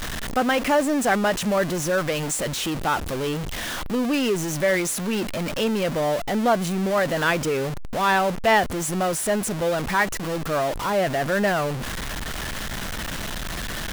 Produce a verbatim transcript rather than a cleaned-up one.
"But my cousins are much more deserving," said she thoughtfully. "Louise is very sweet and amiable and loves you more than I do, while Beth is the most sensible and practical girl I have ever known."